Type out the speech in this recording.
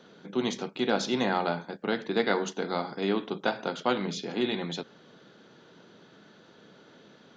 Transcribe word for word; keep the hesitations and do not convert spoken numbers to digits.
tunnistab kirjas INEA-le, et projekti tegevustega ei jõutud tähtajaks valmis ja hilinemised